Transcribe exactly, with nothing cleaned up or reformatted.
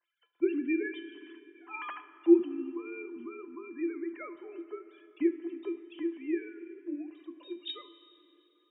uma dinâmica à volta que aponta que havia uma solução.